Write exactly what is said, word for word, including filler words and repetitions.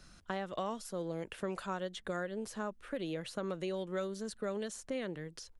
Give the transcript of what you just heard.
I have also learnt from cottage gardens how pretty are some of the old roses grown as standards.